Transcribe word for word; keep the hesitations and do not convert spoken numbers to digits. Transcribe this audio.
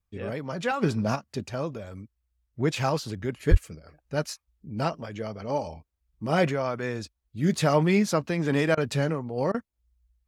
yeah. right? My job is not to tell them which house is a good fit for them. That's not my job at all. My job is, you tell me something's an eight out of ten or more,